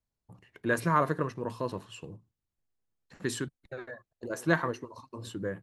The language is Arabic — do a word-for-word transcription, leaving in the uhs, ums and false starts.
الأسلحة على فكرة مش مرخصة في الصومال، في السودان. الأسلحة مش مرخصة في السودان.